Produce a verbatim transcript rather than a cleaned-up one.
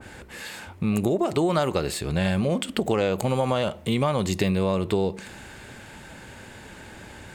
ごばどうなるかですよね。もうちょっとこれこのまま今の時点で終わると